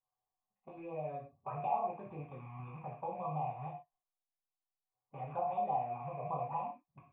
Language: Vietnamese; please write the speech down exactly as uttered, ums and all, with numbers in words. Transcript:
Khi, ơ, quảng cáo cho cái chương trình Những Thành Phố Mơ Màng á, thì anh có thấy là họ vẫn mời thắng.